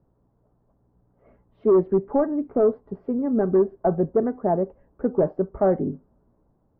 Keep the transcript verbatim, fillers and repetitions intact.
She is reportedly close to senior members of the Democratic Progressive Party.